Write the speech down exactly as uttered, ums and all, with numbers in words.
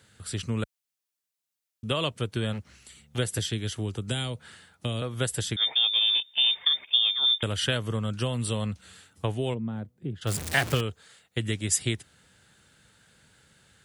nulla. De alapvetően veszteséges volt a Dow, a veszteséges a Chevron, a Johnson, a Walmart és az Apple egy egész hét